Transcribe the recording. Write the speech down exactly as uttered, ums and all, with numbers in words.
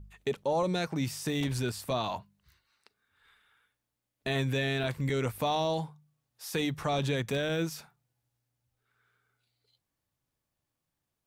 it automatically saves this file. And then I can go to File, Save Project As.